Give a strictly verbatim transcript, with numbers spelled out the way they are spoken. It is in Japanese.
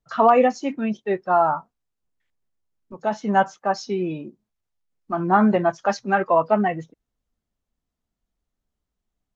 可愛らしい雰囲気というか、昔懐かしい、まあ、なんで懐かしくなるかわかんないですけど